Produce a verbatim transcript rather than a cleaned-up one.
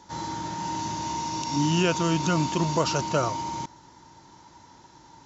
Я твой дом труба шатал.